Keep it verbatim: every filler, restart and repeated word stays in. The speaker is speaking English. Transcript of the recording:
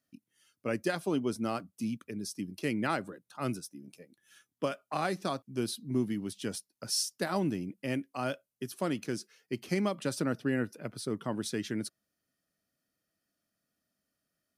but I definitely was not deep into Stephen King. Now I've read tons of Stephen King, but I thought this movie was just astounding. And uh, it's funny because it came up just in our three hundredth episode conversation. It's